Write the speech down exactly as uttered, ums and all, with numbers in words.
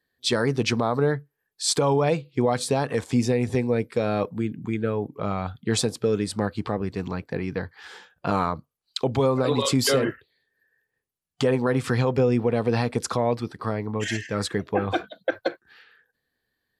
Jerry, the Germometer, Stowaway. You watched that? If he's anything like uh, we we know uh, your sensibilities, Mark, he probably didn't like that either. Um, O'Boyle ninety-two said, getting ready for Hillbilly, whatever the heck it's called, with the crying emoji. That was great, Boyle.